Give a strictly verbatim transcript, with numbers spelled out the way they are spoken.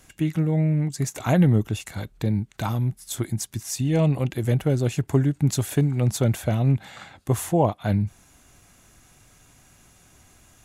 Darmspiegelung, sie ist eine Möglichkeit, den Darm zu inspizieren und eventuell solche Polypen zu finden und zu entfernen, bevor ein